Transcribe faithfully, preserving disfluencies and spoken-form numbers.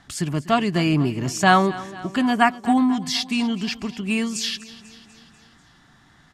Observatório da Imigração, o Canadá como destino dos portugueses.